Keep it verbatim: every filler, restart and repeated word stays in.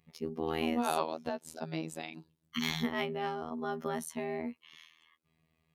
two boys. Wow, that's amazing. I know. Allah bless her.